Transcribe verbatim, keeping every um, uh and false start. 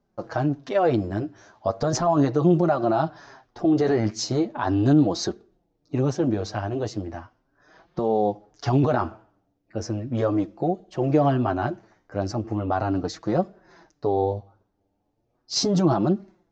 깨어있는 어떤 상황에도 흥분하거나 통제를 잃지 않는 모습, 이런 것을 묘사하는 것입니다. 또 경건함, 이것은 위험 있고 존경할 만한 그런 성품을 말하는 것이고요. 또 신중함은